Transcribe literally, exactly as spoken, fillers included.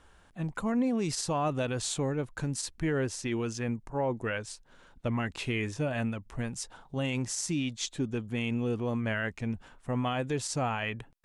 And Cornélie saw that a sort of conspiracy was in progress, the Marchesa and the Prince laying siege to the vain little American from either side.